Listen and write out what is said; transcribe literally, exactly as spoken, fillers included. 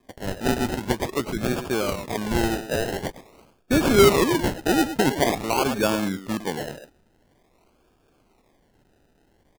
A lot of young people.